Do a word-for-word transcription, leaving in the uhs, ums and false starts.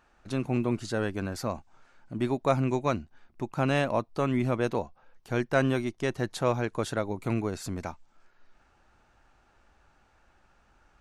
가진 공동 기자회견에서 미국과 한국은 북한의 어떤 위협에도 결단력 있게 대처할 것이라고 경고했습니다.